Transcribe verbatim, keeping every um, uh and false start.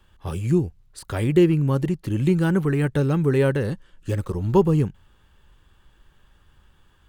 ஐயோ! ஸ்கைடைவிங் மாதிரி த்ரில்லிங்கான விளையாட்டெல்லாம் விளையாட எனக்கு ரொம்ப பயம்.